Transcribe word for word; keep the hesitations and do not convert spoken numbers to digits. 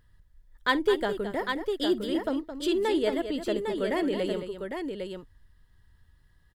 అంతేకాకుండా ఈ ద్వీపం చిన్న ఎర్ర పీతలకు కూడా నిలయం.